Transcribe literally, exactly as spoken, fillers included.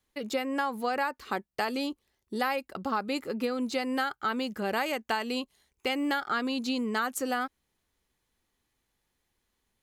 जेन्ना वरात हाडटालीं लायक भाभीक घेवन जेन्ना आमी घरा येतालीं तेन्ना आमी जीं नाचलां